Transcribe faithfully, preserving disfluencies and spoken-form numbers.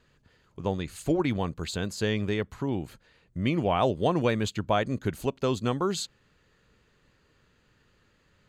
with only forty-one percent saying they approve. Meanwhile, one way Mister Biden could flip those numbers